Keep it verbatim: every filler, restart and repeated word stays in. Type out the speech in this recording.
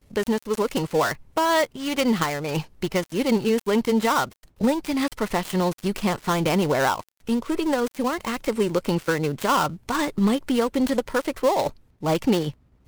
business was looking for. But you didn't hire me because you didn't use LinkedIn Jobs. LinkedIn has professionals you can't find anywhere else, including those who aren't actively looking for a new job but might be open to the perfect role, like me.